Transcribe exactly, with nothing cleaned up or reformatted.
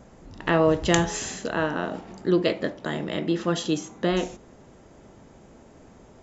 I will just uh look at the time and before she's back